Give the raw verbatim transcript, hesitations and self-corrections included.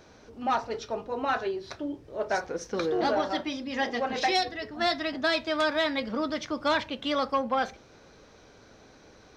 масличком помаже і стул, отак стули. Або це підбіжать, щедрик, ведрик, дайте вареник, грудочку кашки, кіло ковбаски.